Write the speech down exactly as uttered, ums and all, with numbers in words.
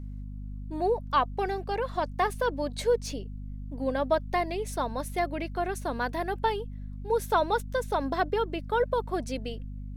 ମୁଁ ଆପଣଙ୍କର ହତାଶା ବୁଝୁଛି। ଗୁଣବତ୍ତା ନେଇ ସମସ୍ୟାଗୁଡ଼ିକର ସମାଧାନ ପାଇଁ ମୁଁ ସମସ୍ତ ସମ୍ଭାବ୍ୟ ବିକଳ୍ପ ଖୋଜିବି।